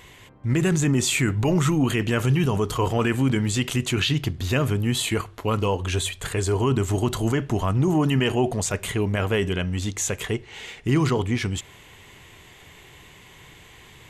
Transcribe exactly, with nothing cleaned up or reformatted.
Mesdames et messieurs, bonjour et bienvenue dans votre rendez-vous de musique liturgique, bienvenue sur Point d'Orgue. Je suis très heureux de vous retrouver pour un nouveau numéro consacré aux merveilles de la musique sacrée. Et aujourd'hui, je me suis...